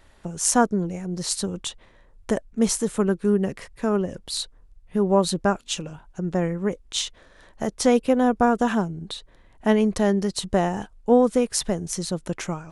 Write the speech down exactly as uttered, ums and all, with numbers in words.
I suddenly understood that Mister Fulagunak Kolebs, who was a bachelor and very rich, had taken her by the hand and intended to bear all the expenses of the trial.